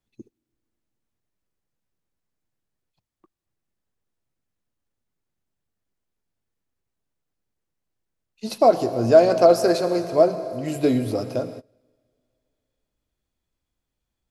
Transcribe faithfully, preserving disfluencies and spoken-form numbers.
Hiç fark etmez. Yan yana tarihsel yaşama ihtimal yüzde yüz zaten.